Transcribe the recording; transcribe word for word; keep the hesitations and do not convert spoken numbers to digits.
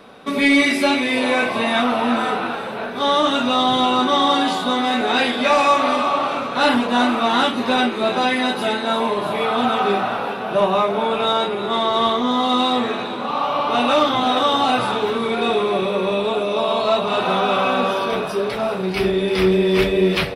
في سبية يوم هذا عشت من أيام عهدا وعقدا وبيعة له في عنقي ظهروا الأنهار ولا أزول أبدا.